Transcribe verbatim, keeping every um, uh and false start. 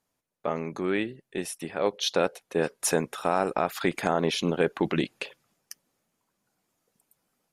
Bangui ist die Hauptstadt der Zentralafrikanischen Republik.